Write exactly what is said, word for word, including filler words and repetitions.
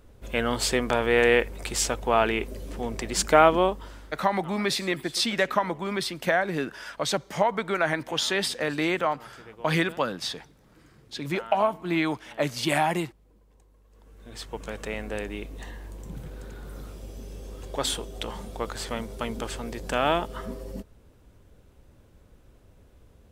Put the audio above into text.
e non sembra avere chissà quali punti di scavo. Der kommer Gud med sin empati, der kommer Gud med sin kærlighed, og så påbegynder han en proces af lægedom og helbredelse. Så kan vi opleve, at hjertet... Si può pretendere di... Qua sotto, qua che si va un po' in profondità.